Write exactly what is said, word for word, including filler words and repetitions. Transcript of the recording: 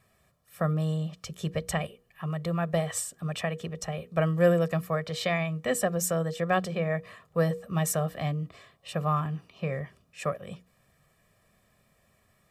for me to keep it tight. I'm going to do my best. I'm going to try to keep it tight. But I'm really looking forward to sharing this episode that you're about to hear with myself and Siobhan here shortly.